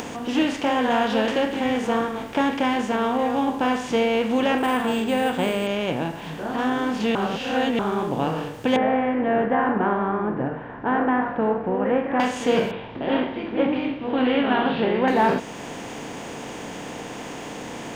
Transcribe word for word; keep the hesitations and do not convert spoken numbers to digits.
Jusqu'à l'âge de treize ans, quand quinze ans auront passé, vous la marierez dans une chambre pleine d'amandes, un marteau pour les casser, et pour les manger, voilà.